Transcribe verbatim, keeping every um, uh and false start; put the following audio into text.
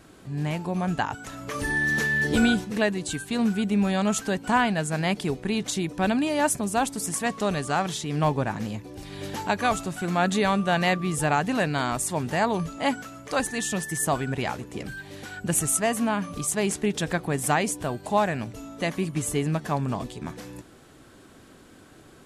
nego mandata. I mi, gledajući film, vidimo i ono što je tajna za neke u priči, pa nam nije jasno zašto se sve to ne završi i mnogo ranije. A kao što filmadžije onda ne bi zaradile na svom delu, e, to je sličnost i sa ovim realitijem. Da se sve zna i sve ispriča kako je zaista u korenu, tepih bi se izmakao mnogima.